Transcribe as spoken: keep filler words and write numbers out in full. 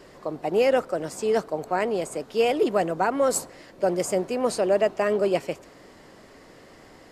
Compañeros, conocidos con Juan y Ezequiel, y bueno, vamos donde sentimos olor a tango y a festejo.